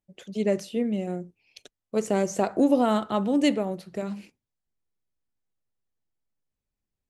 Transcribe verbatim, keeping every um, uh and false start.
tout dit là-dessus, mais euh, ouais, ça, ça ouvre un, un bon débat en tout cas.